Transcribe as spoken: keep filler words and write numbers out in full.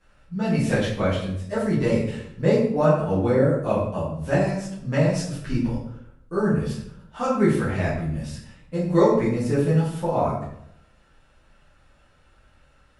Many such questions every day make one aware of a vast mass of people, earnest, hungry for happiness, and groping as if in a fog.